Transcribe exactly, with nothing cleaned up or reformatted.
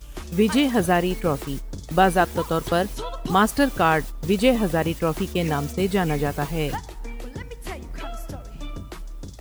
Vijay Hazare trophy बाज़ाब्ता तौर पर master card Vijay Hazare trophy के नाम से जाना जाता है।